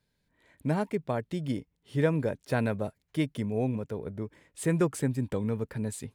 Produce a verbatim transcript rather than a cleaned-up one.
ꯅꯍꯥꯛꯀꯤ ꯄꯥꯔꯇꯤꯒꯤ ꯍꯤꯔꯝꯒ ꯆꯥꯟꯅꯕ ꯀꯦꯛꯀꯤ ꯃꯑꯣꯡ-ꯃꯇꯧ ꯑꯗꯨ ꯁꯦꯝꯗꯣꯛ-ꯁꯦꯝꯖꯤꯟ ꯇꯧꯅꯕ ꯈꯟꯅꯁꯤ꯫